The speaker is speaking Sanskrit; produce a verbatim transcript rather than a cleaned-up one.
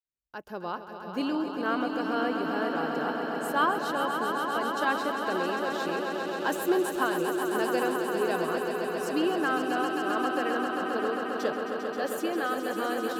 अथवा दिलु नामकः यः राजा सा.श.पू. पञ्चाशत् तमे वर्षे अस्मिन् स्थाने नगरं निरमात्, स्वीयनाम्ना नामकरणम् अकरोत् च तस्य नाम्नः